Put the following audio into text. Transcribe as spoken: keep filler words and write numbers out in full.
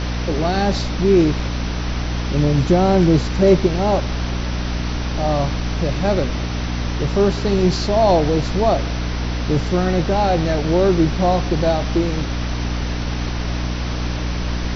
last week, and when John was taken up uh, to heaven, the first thing he saw was what? The throne of God, and that word we talked about being